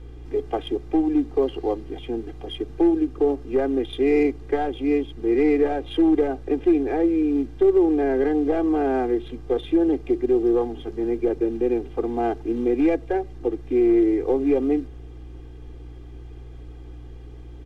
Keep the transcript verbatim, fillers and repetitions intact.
de espacios públicos o ampliación de espacios públicos, llámese calles, veredas, sura, en fin, hay toda una gran gama de situaciones que creo que vamos a tener que atender en forma inmediata, porque obviamente